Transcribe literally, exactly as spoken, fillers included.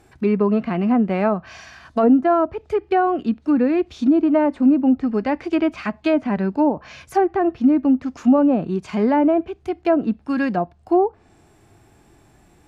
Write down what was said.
밀봉이 가능한데요. 먼저 페트병 입구를 비닐이나 종이봉투보다 크기를 작게 자르고 설탕 비닐봉투 구멍에 이 잘라낸 페트병 입구를 넣고